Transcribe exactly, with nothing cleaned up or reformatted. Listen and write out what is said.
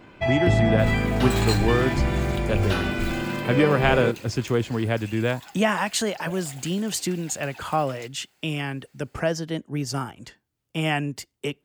Leaders do that with the words that they read. Have you ever had a, a situation where you had to do that? Yeah, actually, I was dean of students at a college, and the president resigned. And it